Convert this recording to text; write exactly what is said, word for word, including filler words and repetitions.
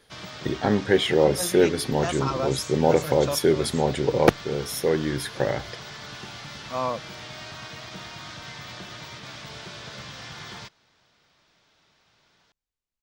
The unpressurized service module was the modified service module of the Soyuz craft. Oh.